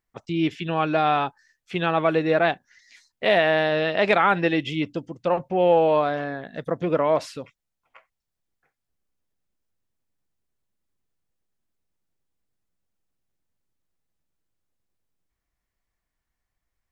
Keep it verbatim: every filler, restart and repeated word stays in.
fino alla, fino alla Valle dei Re. È, è grande l'Egitto, purtroppo è, è proprio grosso.